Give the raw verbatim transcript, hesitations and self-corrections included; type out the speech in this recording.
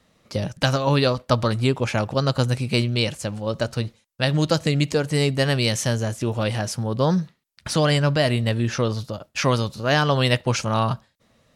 Tehát ahogy ott abban a gyilkosságok vannak, az nekik egy mérce volt. Tehát, hogy megmutatni, hogy mi történik, de nem ilyen szenzációhajház módon. Szóval én a Barry nevű sorozatot, sorozatot ajánlom, aminek most van a